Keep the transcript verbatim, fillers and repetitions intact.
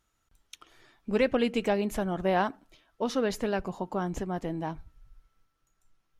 Gure politikagintzan, ordea, oso bestelako jokoa antzematen da.